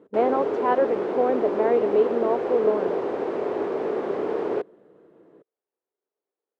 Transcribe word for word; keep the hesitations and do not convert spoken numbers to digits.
Man all tattered and torn that married a maiden all forlorn.